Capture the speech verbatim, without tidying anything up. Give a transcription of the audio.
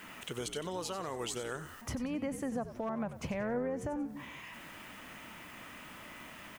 Activist Emma Lozano was there. To me, this is a form of terrorism.